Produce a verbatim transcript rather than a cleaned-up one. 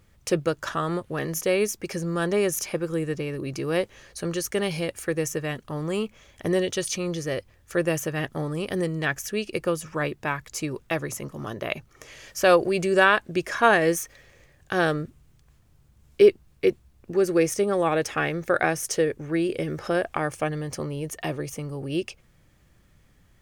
to become Wednesdays because Monday is typically the day that we do it. So I'm just going to hit for this event only, and then it just changes it for this event only. And then next week it goes right back to every single Monday. So we do that because um, it, it was wasting a lot of time for us to re-input our fundamental needs every single week.